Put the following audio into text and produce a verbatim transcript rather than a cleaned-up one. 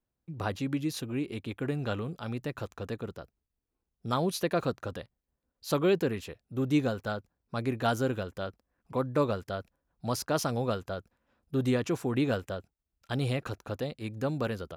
भाजी बिजी सगळी एकेकडेन घालून आमी तें खतखतें करतात. नांवूच तेका खतखतें. सगळे तरेचे, दुदी घालतात, मागीर गाजर घालतात, गड्डो घालतात, मस्का सांगो घालतात, दुदयाच्यो फोडी घालतात, आनी हें खतखतें एकदम बरें जाता.